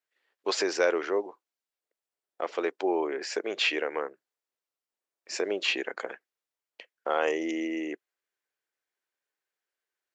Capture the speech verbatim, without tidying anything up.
você zera o jogo? Aí eu falei, pô, isso é mentira, mano. Isso é mentira, cara. Aí...